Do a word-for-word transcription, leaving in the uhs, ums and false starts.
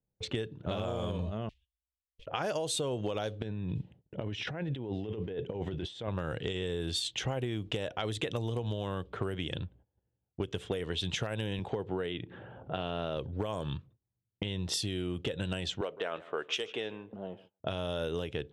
brisket. Oh, um, oh. I also, what I've been, I was trying to do a little bit over the summer is try to get, I was getting a little more Caribbean with the flavors and trying to incorporate uh, rum into getting a nice rub down for a chicken, nice. uh, like a